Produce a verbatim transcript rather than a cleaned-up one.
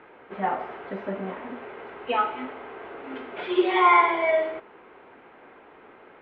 Tell, just looking at him. Falcon. Yes!